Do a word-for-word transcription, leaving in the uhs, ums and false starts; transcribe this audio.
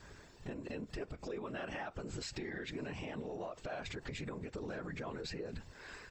And, and typically when that happens, the steer is going to handle a lot faster because you don't get the leverage on his head.